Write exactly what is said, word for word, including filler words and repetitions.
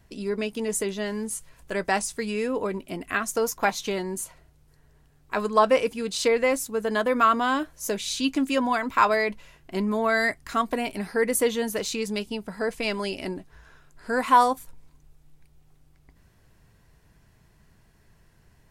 you're making decisions that are best for you, or and ask those questions. I would love it if you would share this with another mama so she can feel more empowered and more confident in her decisions that she is making for her family and her health.